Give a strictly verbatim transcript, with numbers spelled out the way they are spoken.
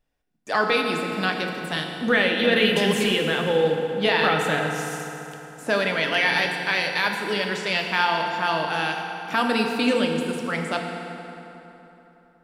Our babies, they cannot give consent. Right, you had agency in that whole yeah. process. So anyway, like I, I absolutely understand how how uh, how many feelings this brings up